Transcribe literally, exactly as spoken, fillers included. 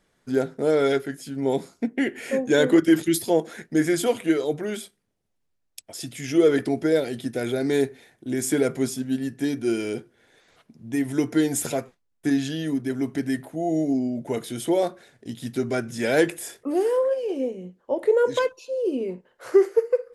Bien. Ouais, ouais, effectivement. Il y Donc, a un euh, côté frustrant. Mais c'est sûr que en plus, si tu joues avec ton père et qu'il t'a jamais laissé la possibilité de développer une stratégie ou développer des coups ou quoi que ce soit, et qu'il te batte direct, oui, oui, aucune je- empathie.